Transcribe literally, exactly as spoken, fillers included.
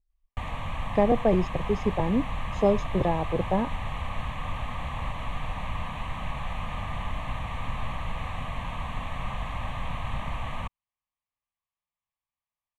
Cada país participant sols podrà aportar